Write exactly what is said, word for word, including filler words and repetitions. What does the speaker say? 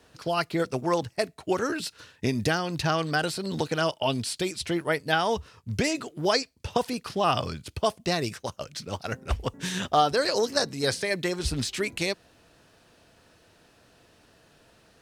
O'clock here at the World Headquarters in downtown Madison, looking out on State Street right now. Big white puffy clouds, Puff Daddy clouds. No, I don't know. Uh, there, look at that, the uh, Sam Davidson Street Camp.